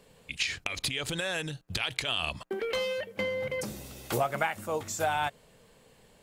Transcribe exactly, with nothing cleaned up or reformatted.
of T F N N dot com. Welcome back, folks. Uh